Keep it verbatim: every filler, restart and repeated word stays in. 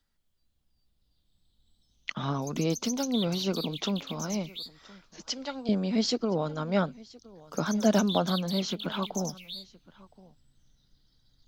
아, 우리 팀장님이 회식을 엄청 좋아해. 그래서 팀장님이 회식을 원하면 그 한 달에 한 번 하는 회식을 하고